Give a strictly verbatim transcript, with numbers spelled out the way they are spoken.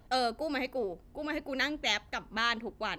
เออกู้มาให้กูกู้มาให้กูนั่งแกร็บกลับบ้านทุกวัน